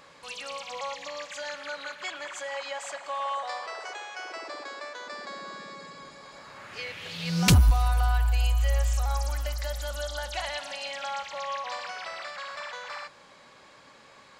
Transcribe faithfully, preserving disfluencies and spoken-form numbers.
sound गजब लगे मीणा को